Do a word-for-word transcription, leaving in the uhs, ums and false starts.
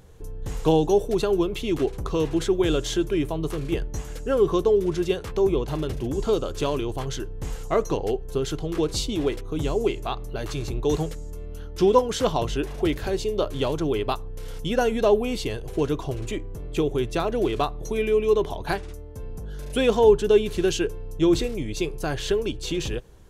狗狗互相闻屁股可不是为了吃对方的粪便，任何动物之间都有它们独特的交流方式，而狗则是通过气味和摇尾巴来进行沟通。主动示好时会开心地摇着尾巴，一旦遇到危险或者恐惧，就会夹着尾巴灰溜溜地跑开。最后值得一提的是，有些女性在生理期时